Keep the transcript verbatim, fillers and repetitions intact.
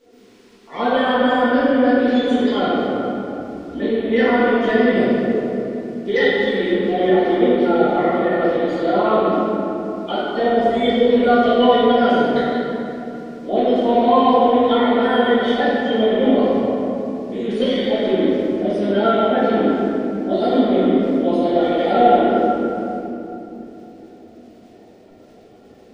على ما من به سبحانه من نعم كريمة يأتي ويأتي منها عن نعمة الإسلام التوفيق إلى قضاء المناسك والفراغ من أعمال الحج والعمرة بصحة وسلامة وأمن وصلاح حال.